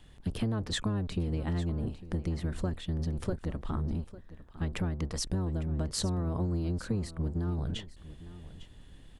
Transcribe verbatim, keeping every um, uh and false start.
I cannot describe to you the agony that these reflections inflicted upon me. I tried to dispel them, but sorrow only increased with knowledge.